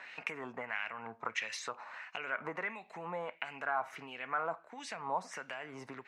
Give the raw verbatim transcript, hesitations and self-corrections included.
anche del denaro nel processo. Allora, vedremo come andrà a finire, ma l'accusa mossa dagli sviluppatori